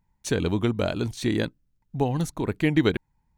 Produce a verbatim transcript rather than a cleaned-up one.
ചെലവുകൾ ബാലൻസ് ചെയ്യാൻ ബോണസ് കുറയ്ക്കേണ്ടി വരും.